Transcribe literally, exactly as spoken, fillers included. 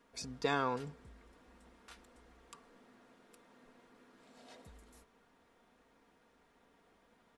down.